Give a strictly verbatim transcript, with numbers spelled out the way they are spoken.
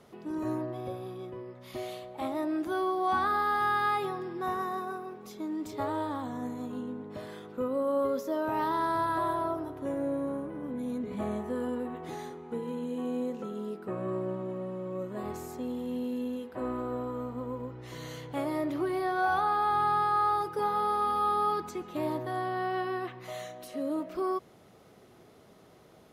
blooming, and the wild mountain thyme rolls around the blooming heather. Willie, go, lassie, go, and we'll all go together to pull